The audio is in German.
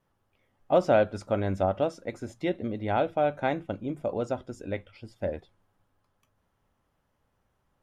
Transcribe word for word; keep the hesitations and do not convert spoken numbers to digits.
Außerhalb des Kondensators existiert im Idealfall kein von ihm verursachtes elektrisches Feld.